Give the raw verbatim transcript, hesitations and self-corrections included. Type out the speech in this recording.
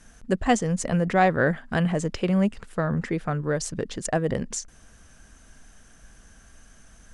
The peasants and the driver unhesitatingly confirmed Trifon Borisovich's evidence.